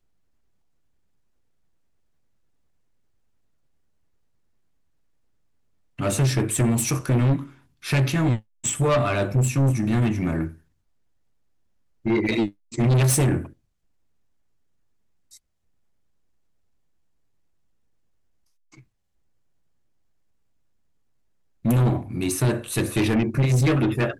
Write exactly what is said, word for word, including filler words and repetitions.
Ah, ça, je suis absolument sûr que non. Chacun en soi a la conscience du bien et du mal. Et elle est universelle. Non, mais ça, ça te fait jamais plaisir de faire.